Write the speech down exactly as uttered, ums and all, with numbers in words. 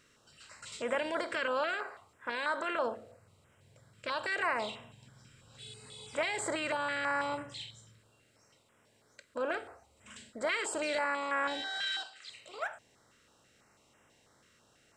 इधर मुड़ करो। हाँ बोलो, क्या कर रहा है? जय श्री राम बोलो, जय श्री राम।